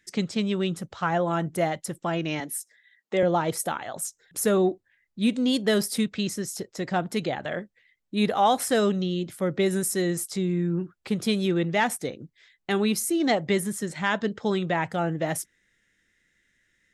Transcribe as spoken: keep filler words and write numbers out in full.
continuing to pile on debt to finance their lifestyles. So you'd need those two pieces to, to come together. You'd also need for businesses to continue investing. And we've seen that businesses have been pulling back on investment